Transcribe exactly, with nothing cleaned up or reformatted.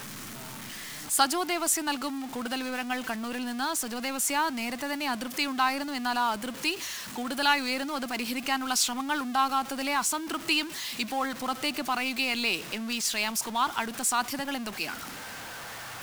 സജോ ദേവസ്യ നൽകും കൂടുതൽ വിവരങ്ങൾ കണ്ണൂരിൽ നിന്ന്. സജോ ദേവസ്യ, നേരത്തെ തന്നെ അതൃപ്തി ഉണ്ടായിരുന്നു, എന്നാൽ ആ അതൃപ്തി കൂടുതലായി ഉയരുന്നു. അത് പരിഹരിക്കാനുള്ള ശ്രമങ്ങൾ ഉണ്ടാകാത്തതിലെ അസംതൃപ്തിയും ഇപ്പോൾ പുറത്തേക്ക് പറയുകയല്ലേ എം വി ശ്രേയാംസ് കുമാർ? അടുത്ത സാധ്യതകൾ എന്തൊക്കെയാണ്?